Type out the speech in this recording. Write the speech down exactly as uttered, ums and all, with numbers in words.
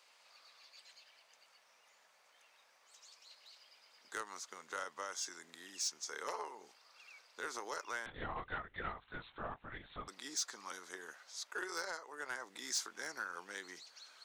Government's going to drive by, see the geese, and say, oh, there's a wetland. Y'all got to get off this property so the geese can live here. Screw that. We're going to have geese for dinner, or maybe